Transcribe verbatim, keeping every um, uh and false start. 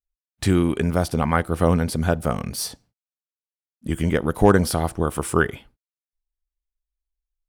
to invest in a microphone and some headphones. You can get recording software for free.